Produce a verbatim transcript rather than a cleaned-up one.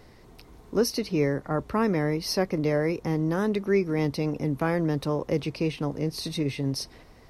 Listed here are primary, secondary, and non-degree granting environmental educational institutions